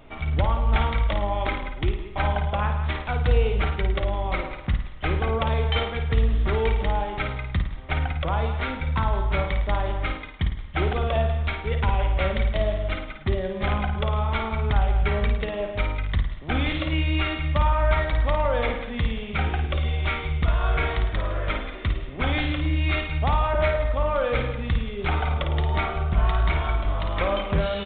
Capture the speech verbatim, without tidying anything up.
One and all, with our backs against the wall. To the right, everything so tight. Price is out of sight. To the left, the I M F. Them and one like them deaf. We need foreign currency. We need foreign currency. But